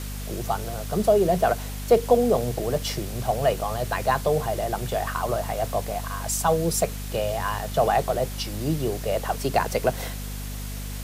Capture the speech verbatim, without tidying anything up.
股份啦。咁所以咧就即係公用股咧，傳統嚟講咧，大家都係咧諗住係考慮係一個嘅啊收息嘅啊，作為一個咧主要嘅投資價值啦。